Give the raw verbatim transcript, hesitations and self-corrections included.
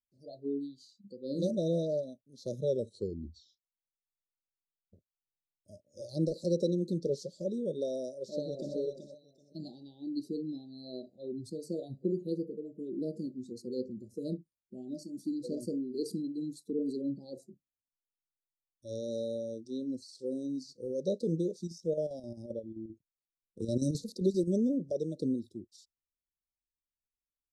ما تحرقهوليش انت فاهم. لا لا لا مش هحرق لك خالص. عندك حاجة تانية ممكن ترشحها لي ولا ارشح لك انا؟ انا انا عندي فيلم انا او مسلسل، انا كل حياتي تقريبا كلها كانت مسلسلات انت فاهم. يعني مثلا في مسلسل اسمه جيم اوف ثرونز لو انت عارفه. جيم اوف ثرونز هو ده كان بيبقى فيه صراع على ال... يعني انا شفت جزء منه وبعدين ما كملتوش.